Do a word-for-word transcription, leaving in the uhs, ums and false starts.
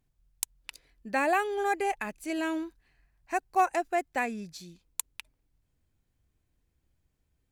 Da la ŋlɔ ɖe ati la ŋu hekɔ eƒe ta yi dzi.